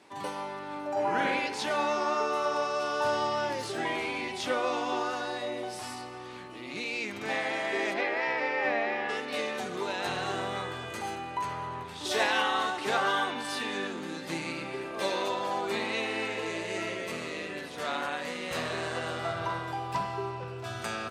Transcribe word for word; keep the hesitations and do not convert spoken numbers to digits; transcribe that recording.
Rejoice, rejoice, Emmanuel shall come to thee, O Israel.